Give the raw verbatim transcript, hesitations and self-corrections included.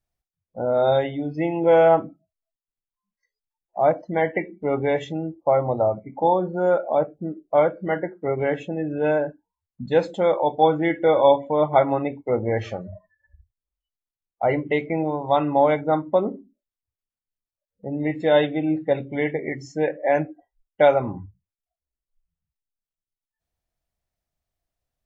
uh, using uh, arithmetic progression formula, because uh, arith arithmetic progression is uh, just uh, opposite of uh, harmonic progression. I am taking one more example in which I will calculate its uh, nth term.